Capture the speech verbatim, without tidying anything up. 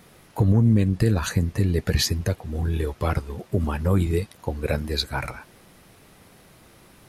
Comúnmente la gente le presenta como un leopardo humanoide con grandes garras.